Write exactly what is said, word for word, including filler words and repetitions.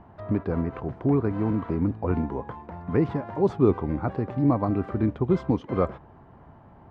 mit der Metropolregion Bremen-Oldenburg. Welche Auswirkungen hat der Klimawandel für den Tourismus oder